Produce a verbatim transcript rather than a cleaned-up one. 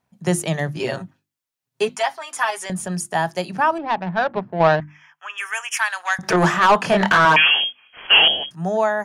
this interview. Yeah. It definitely ties in some stuff that you probably haven't heard before when you're really trying to work through how can I more